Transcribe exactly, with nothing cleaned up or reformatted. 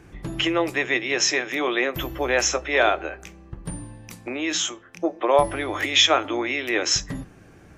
que não deveria ser violento por essa piada. Nisso, o próprio Richard Williams